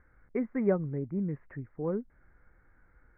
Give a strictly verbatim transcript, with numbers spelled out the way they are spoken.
Is the young lady Miss Trefoil?"